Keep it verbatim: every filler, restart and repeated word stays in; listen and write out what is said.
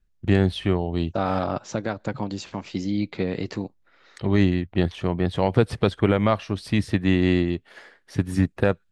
Bien sûr, oui. Ça, ça garde ta condition physique euh, et tout. Oui, bien sûr, bien sûr. En fait, c'est parce que la marche aussi, c'est des, c'est des étapes